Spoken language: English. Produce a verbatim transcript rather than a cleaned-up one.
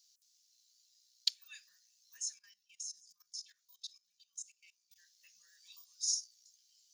However, Ozymandias' monster ultimately kills the gangster that murdered Hollis.